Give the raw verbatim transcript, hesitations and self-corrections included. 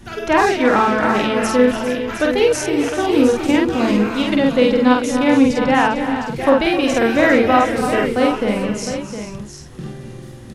Doubt, Your Honor, I answered, but they soon killed me with hand playing, even if they did not scare me to death, for babies are very rough with their playthings.